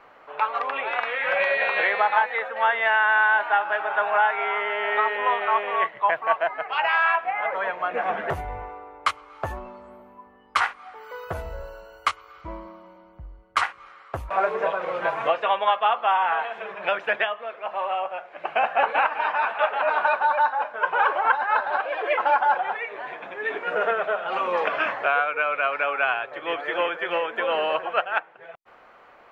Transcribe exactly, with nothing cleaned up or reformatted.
Kang Ruli. Terima kasih semuanya. Sampai bertemu lagi. Koflo, koflo, koflo. Padam. Atau yang mana? Kalau bisa nggak usah ngomong apa-apa, nggak bisa diupload kalau apa-apa. Halo. Nah, udah, udah, udah, udah, cukup, cukup, cukup, cukup.